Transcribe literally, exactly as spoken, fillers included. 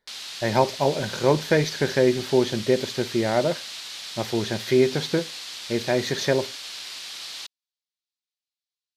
Hij had al een groot feest gegeven voor zijn dertigste verjaardag, maar voor zijn veertigste heeft hij zichzelf